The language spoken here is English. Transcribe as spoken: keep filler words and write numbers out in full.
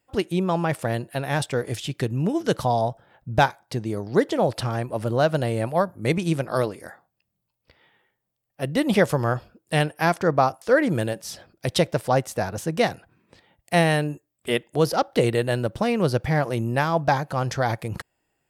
emailed my friend and asked her if she could move the call back to the original time of eleven a.m. or maybe even earlier. I didn't hear from her, and after about thirty minutes, I checked the flight status again, and it was updated, and the plane was apparently now back on track and